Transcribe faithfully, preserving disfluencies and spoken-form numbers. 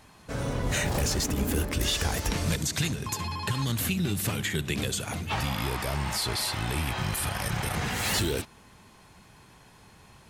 Es ist die Wirklichkeit. Wenn's klingelt, kann man viele falsche Dinge sagen, die ihr ganzes Leben verändern. Zur